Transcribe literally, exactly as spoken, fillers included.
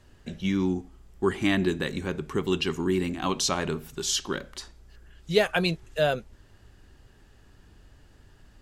you were handed that you had the privilege of reading outside of the script? Yeah, I mean, um,